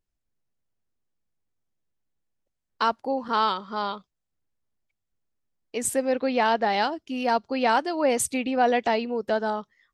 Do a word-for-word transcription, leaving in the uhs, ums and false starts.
आपको, हाँ हाँ, इससे मेरे को याद आया कि आपको याद है वो एसटीडी वाला टाइम होता था।